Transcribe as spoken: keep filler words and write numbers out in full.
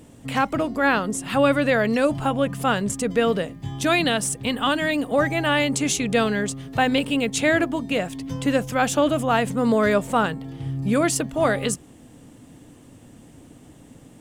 Capitol grounds. However, there are no public funds to build it. Join us in honoring organ, eye, and tissue donors by making a charitable gift to the Threshold of Life Memorial Fund. Your support is